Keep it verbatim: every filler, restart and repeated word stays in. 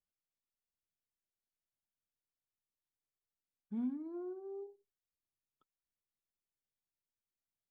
うーん。